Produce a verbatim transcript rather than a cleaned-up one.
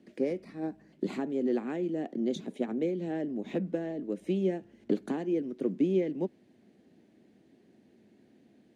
حكايتها الحامية للعائلة، الناجحة في أعمالها، المحبة، الوفية، القارية، المتربية، المب